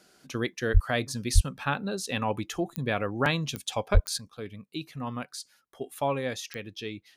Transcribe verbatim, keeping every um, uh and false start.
Director at Craigs Investment Partners, and I'll be talking about a range of topics, including economics, portfolio strategy,